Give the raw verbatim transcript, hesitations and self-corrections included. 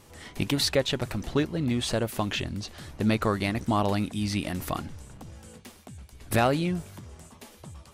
It gives SketchUp a completely new set of functions that make organic modeling easy and fun. Value,